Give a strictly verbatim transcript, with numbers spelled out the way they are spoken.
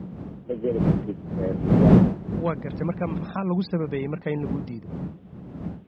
waa gartay marka maxaa lagu sababeeyay marka in lagu diido